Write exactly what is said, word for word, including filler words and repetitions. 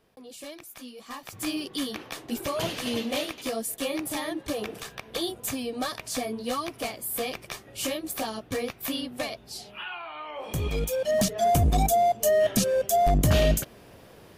How many shrimps do you have to eat before you make your skin turn pink? Eat too much and you'll get sick. Shrimps are pretty rich.